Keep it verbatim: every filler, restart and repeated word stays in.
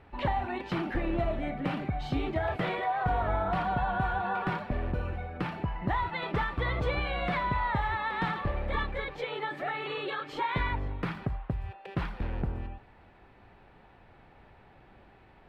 Courage and creatively, she does it all. Loving Doctor Gina, Doctor Gina's Radio Chat.